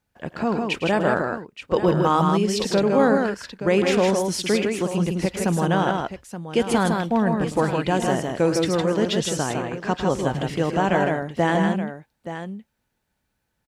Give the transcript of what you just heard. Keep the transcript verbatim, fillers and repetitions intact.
a coach, whatever. But when mom leaves to go to work, Ray trolls the streets looking to pick someone up, gets on porn before he does it, goes to a religious site, a couple of them to feel better. Then, then